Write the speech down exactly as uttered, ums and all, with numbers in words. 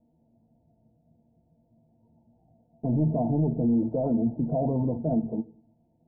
When he saw Henderson, he was guarding him. He called over the fence and